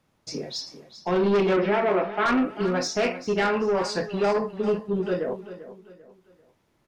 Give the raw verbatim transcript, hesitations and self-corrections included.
O li alleujava la fam i la set tirant-lo al sequiol d'un puntelló.